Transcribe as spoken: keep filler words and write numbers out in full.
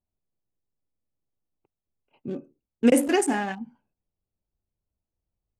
M- Me estresa.